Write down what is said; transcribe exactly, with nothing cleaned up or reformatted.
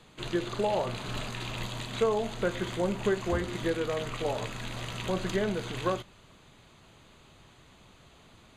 get clogged. So that's just one quick way to get it unclogged. Once again, this is Russ.